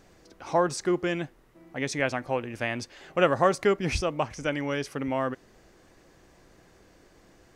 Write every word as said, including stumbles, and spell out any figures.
hard scoping. I guess you guys aren't Call of Duty fans. Whatever, hard scope your sub boxes anyways for tomorrow.